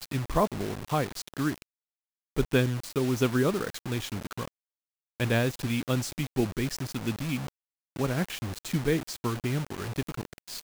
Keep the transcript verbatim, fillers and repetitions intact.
improbable in the highest degree. But then, so was every other explanation of the crime. And as to the unspeakable baseness of the deed, what action is too base for a gambler in difficulties?